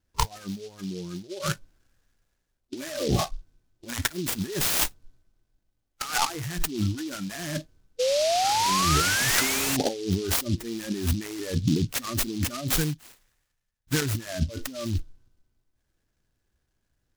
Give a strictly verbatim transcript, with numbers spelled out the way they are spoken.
require more and more and more. Well, when it comes to this, I, I have to agree on that. Um, over something that is made at Johnson and Johnson, there's that. But um,